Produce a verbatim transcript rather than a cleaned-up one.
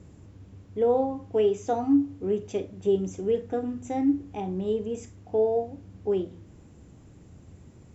Low Kway Song Richard James Wilkinson and Mavis Khoo Oei